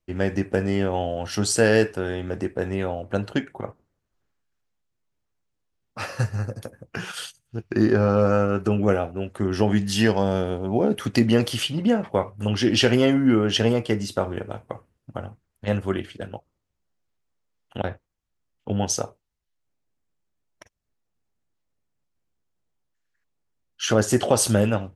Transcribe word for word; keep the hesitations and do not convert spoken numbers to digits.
Il m'a dépanné en chaussettes, euh, il m'a dépanné en plein de trucs, quoi. Et euh, donc voilà, donc euh, j'ai envie de dire, euh, ouais, tout est bien qui finit bien, quoi. Donc j'ai j'ai rien eu, euh, j'ai rien qui a disparu là-bas, quoi. Voilà, rien de volé finalement. Ouais, au moins ça. Je suis resté trois semaines.